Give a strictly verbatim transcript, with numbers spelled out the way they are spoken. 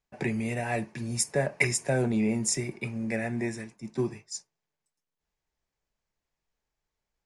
Primera alpinista estadounidense en grandes altitudes.